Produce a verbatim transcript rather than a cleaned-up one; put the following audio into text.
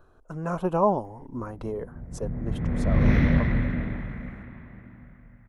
"Not at all, my dear," said Mistress Aurora.